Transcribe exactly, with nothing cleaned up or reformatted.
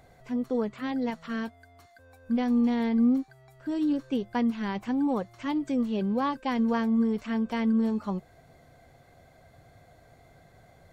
ทั้งตัวท่านและพรรคดังนั้นเพื่อยุติปัญหาทั้งหมดท่านจึงเห็นว่าการวางมือทางการเมืองของ